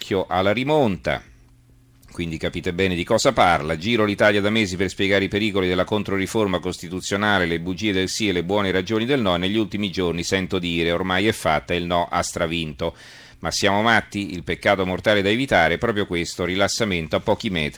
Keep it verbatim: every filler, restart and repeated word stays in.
occhio alla rimonta. Quindi capite bene di cosa parla. Giro l'Italia da mesi per spiegare i pericoli della controriforma costituzionale, le bugie del sì e le buone ragioni del no, e negli ultimi giorni sento dire ormai è fatta, il no ha stravinto. Ma siamo matti? Il peccato mortale da evitare è proprio questo, rilassamento a pochi metri